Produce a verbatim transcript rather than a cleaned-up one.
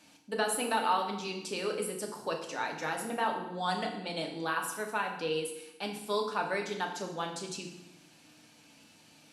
The best thing about Olive and June too is it's a quick dry. Dries in about one minute, lasts for five days, and full coverage in up to one to two